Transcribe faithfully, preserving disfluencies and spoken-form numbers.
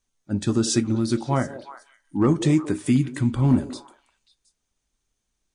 until the signal is acquired. Rotate the feed component.